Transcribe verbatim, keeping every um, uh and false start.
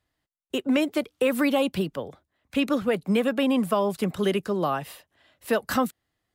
It meant that everyday people, people who had never been involved in political life, felt comfortable